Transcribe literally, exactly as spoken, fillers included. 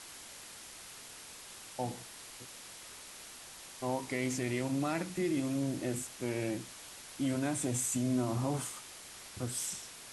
O- ok, sería un mártir y un, este, y un asesino. Uf, pues.